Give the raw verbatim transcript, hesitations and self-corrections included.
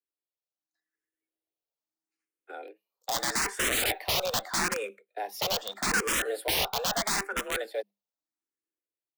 Um, and then lastly, uh, Cody to Cody uh, synergy. Cody Ward is well, another guy for the Hornets.